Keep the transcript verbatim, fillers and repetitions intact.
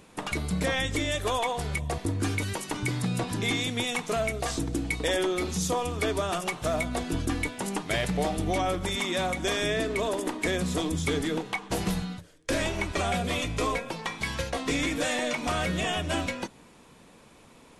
Que llegó y mientras el sol levanta me pongo al día de lo que sucedió tempranito y de mañana.